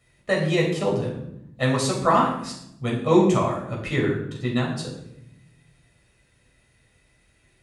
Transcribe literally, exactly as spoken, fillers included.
that he had killed him and was surprised when Otar appeared to denounce him.